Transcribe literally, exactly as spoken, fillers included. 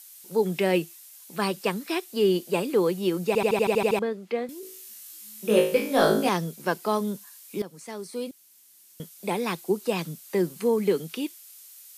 vùng trời và chẳng khác gì dải lụa dịu dàng bơn trớn, đẹp đến ngỡ ngàng, và con lòng xao xuyến đã là của chàng từ vô lượng kiếp.